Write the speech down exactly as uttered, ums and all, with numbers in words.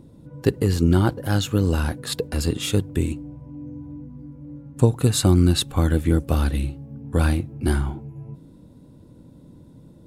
that is not as relaxed as it should be. Focus on this part of your body right now.